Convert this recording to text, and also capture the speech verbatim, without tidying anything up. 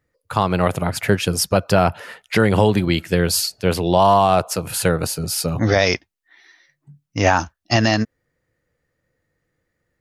common Orthodox churches, but uh, during Holy Week, there's there's lots of services. So right, yeah, and then